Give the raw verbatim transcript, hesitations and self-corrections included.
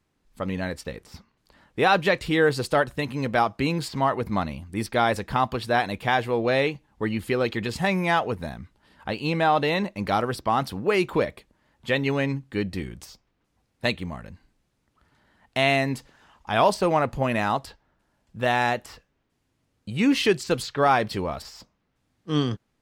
from the United States. The object here is to start thinking about being smart with money. These guys accomplish that in a casual way where you feel like you're just hanging out with them. I emailed in and got a response way quick. Genuine, good dudes. Thank you, Martin. And I also want to point out that you should subscribe to us. Mm.